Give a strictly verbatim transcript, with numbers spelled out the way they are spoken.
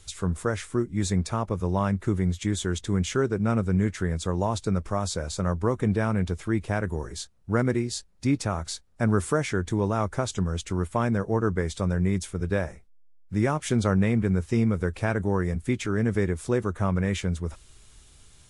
from fresh fruit using top-of-the-line Kuvings juicers to ensure that none of the nutrients are lost in the process and are broken down into three categories: remedies, detox, and refresher, to allow customers to refine their order based on their needs for the day. The options are named in the theme of their category and feature innovative flavor combinations with